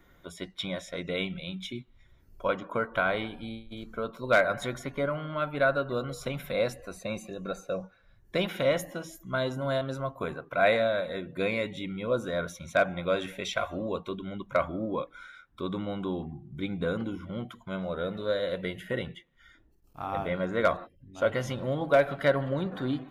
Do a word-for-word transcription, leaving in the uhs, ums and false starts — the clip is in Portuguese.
você tinha essa ideia em mente, pode cortar e, e ir para outro lugar. A não ser que você queira uma virada do ano sem festa, sem celebração. Tem festas, mas não é a mesma coisa. Praia ganha de mil a zero, assim, sabe? Negócio de fechar rua, todo mundo pra rua, todo mundo brindando junto, comemorando, é, é bem diferente. Ah, é bem mais legal. Só que assim, um lugar que eu quero muito ir,